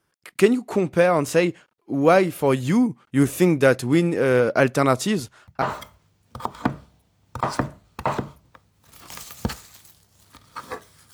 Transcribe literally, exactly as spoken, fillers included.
can you compare and say why for you you think that wind uh, alternatives are